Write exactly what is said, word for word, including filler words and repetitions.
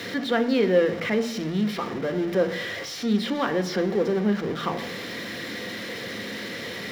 是专业的开洗衣房的，你的洗出来的成果真的会很好。